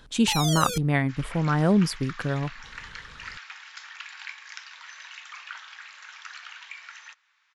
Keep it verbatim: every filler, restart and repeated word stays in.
She shall not be married before my own sweet girl.